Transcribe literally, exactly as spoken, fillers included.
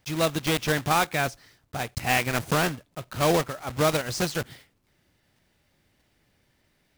You love the J-Train podcast by tagging a friend, a coworker, a brother, a sister.